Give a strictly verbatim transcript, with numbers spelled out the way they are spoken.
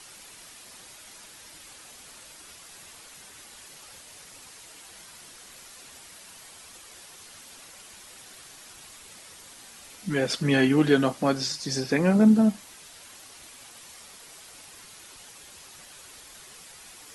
Wer ist Mia Julia nochmal? Das ist diese Sängerin da?